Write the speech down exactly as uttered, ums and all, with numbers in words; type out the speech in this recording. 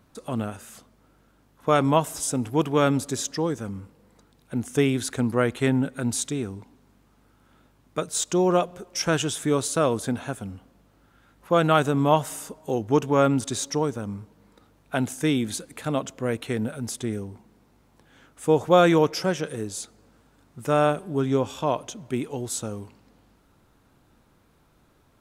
on earth, where moths and woodworms destroy them, and thieves can break in and steal. But store up treasures for yourselves in heaven, where neither moth or woodworms destroy them, and thieves cannot break in and steal. For where your treasure is, there will your heart be also.